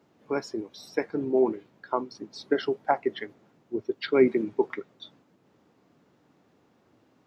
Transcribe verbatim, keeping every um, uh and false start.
Pressing of "Second Morning" comes in special packaging with a trading booklet.